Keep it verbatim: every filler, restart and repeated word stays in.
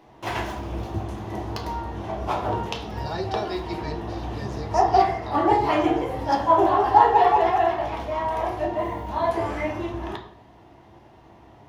Leiterregiment der sächsischen Armee.